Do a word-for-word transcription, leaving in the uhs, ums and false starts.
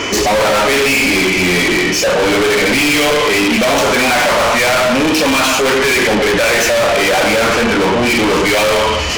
Ahora la Peti, que, que se ha podido ver en el vídeo, eh, y vamos a tener una capacidad mucho más fuerte de concretar esa eh, alianza entre lo público y lo privado